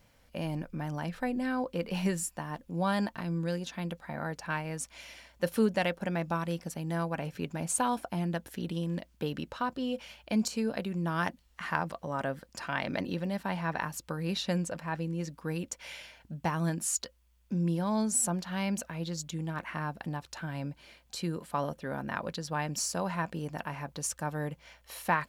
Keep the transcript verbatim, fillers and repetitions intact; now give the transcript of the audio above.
in my life right now, it is that, one, I'm really trying to prioritize the food that I put in my body because I know what I feed myself, I end up feeding baby Poppy. And two, I do not have a lot of time. And even if I have aspirations of having these great balanced meals, sometimes I just do not have enough time to follow through on that, which is why I'm so happy that I have discovered Factor